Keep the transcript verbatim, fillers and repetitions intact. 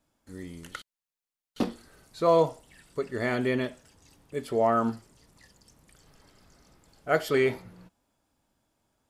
degrees. So put your hand in it. It's warm. Actually,